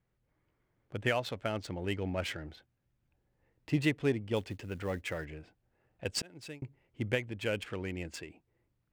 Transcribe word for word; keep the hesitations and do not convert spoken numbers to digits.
But they also found some illegal mushrooms. T J pleaded guilty to the drug charges. At sentencing, he begged the judge for leniency.